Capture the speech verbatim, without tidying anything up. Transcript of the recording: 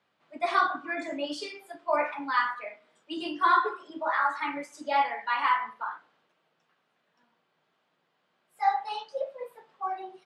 With the help of your donations, support, and laughter, we can conquer the evil Alzheimer's together by having fun. So thank you for supporting